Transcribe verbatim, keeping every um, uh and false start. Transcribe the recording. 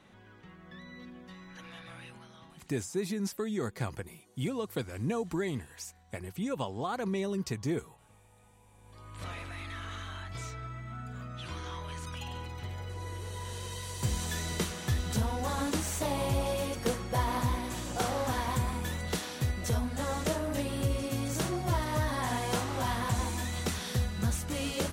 Decisions for your company. You look for the no-brainers. And if you have a lot of mailing to do,